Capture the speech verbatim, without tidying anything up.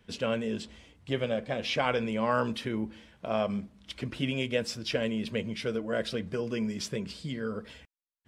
has done is given a kind of shot in the arm to um, competing against the Chinese, making sure that we're actually building these things here.